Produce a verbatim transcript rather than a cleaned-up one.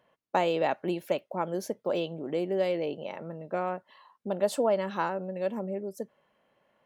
ไปแบบรีเฟล็กความรู้สึกตัวเองอยู่เรื่อยๆอะไรอย่างเงี้ยมันก็มันก็ช่วยนะคะมันก็ทำให้รู้สึก